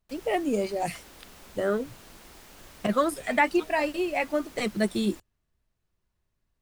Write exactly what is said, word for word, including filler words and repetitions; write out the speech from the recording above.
trinta dias já. Então, é como se- daqui para aí é quanto tempo? Daqui